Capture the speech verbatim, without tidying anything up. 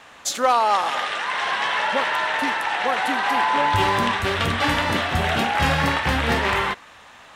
Straw. One, two, one, two, three.